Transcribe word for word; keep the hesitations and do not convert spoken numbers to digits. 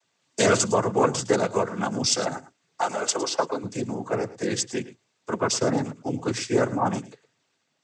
Els borbots de la cornamusa, amb el seu so continu característic, proporcionen un coixí harmònic.